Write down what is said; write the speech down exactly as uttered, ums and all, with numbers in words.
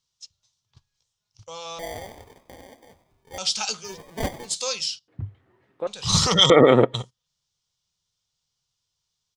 Uh, está, uh, dois. Quantas?